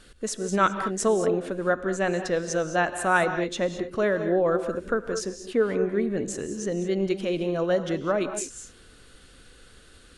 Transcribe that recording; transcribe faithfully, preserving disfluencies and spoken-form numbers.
This was not consoling for the representatives of that side which had declared war for the purpose of curing grievances and vindicating alleged rights.